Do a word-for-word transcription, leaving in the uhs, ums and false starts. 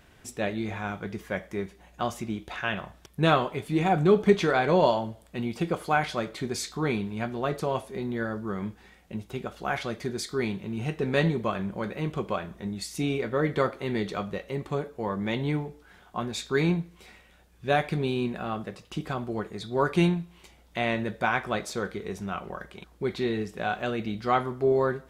that you have a defective L C D panel. Now, if you have no picture at all and you take a flashlight to the screen, you have the lights off in your room, and you take a flashlight to the screen and you hit the menu button or the input button and you see a very dark image of the input or menu on the screen, that can mean um, that the T COM board is working and the backlight circuit is not working, which is the L E D driver board